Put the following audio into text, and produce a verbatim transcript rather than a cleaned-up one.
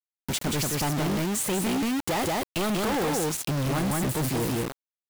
Cover spending, saving, debt, and goals in one simple view.